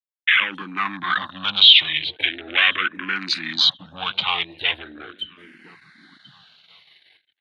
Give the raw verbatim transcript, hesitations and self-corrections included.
held a number of ministries in Robert Menzies' wartime government.